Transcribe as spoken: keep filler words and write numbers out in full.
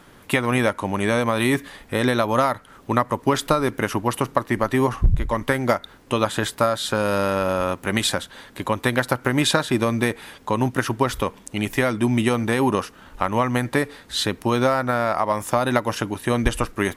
Izquierda Unida, Comunidad de Madrid, el elaborar una propuesta de presupuestos participativos que contenga todas estas eh, premisas, que contenga estas premisas y donde con un presupuesto inicial de un millón de euros anualmente se puedan eh, avanzar en la consecución de estos proyectos.